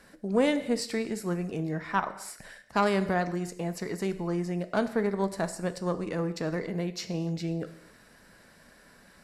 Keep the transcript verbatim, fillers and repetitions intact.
when history is living in your house. Talia Bradley's answer is a blazing, unforgettable testament to what we owe each other in a changing